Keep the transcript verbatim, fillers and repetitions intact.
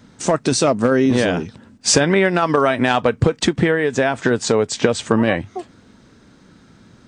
fuck this up very easily. Yeah. Send me your number right now, but put two periods after it so it's just for me.